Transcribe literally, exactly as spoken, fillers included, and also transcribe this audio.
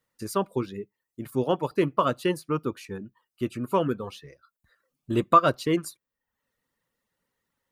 sans projet, il faut remporter une Parachain Slot Auction, qui est une forme d'enchère. Les Parachains